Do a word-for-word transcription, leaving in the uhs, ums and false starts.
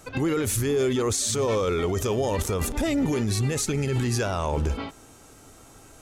We will fill your soul with the warmth of penguins nestling in a blizzard.